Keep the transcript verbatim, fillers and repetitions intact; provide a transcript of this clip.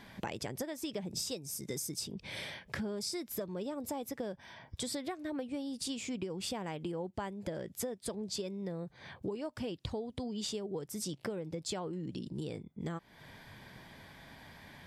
白讲，这个是一个很现实的事情。可是怎么样在这个就是让他们愿意继续留下来留班的这中间呢，我又可以偷渡一些我自己个人的教育理念，那